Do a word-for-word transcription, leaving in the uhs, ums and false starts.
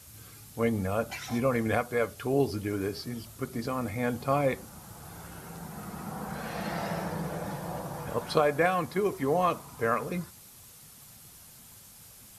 wing nut. You don't even have to have tools to do this. You just put these on hand tight. Upside down too if you want, apparently.